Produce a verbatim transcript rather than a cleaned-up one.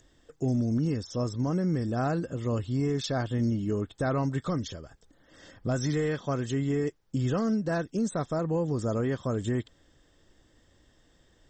عمومی سازمان ملل راهی شهر نیویورک در آمریکا می شود. وزیر خارجه ایران در این سفر با وزرای خارجه